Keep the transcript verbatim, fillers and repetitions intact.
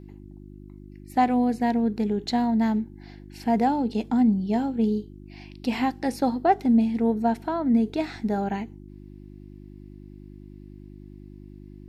سر و زر و دل و جانم فدای آن یاری، که حق صحبت مهر و وفا نگه دارد.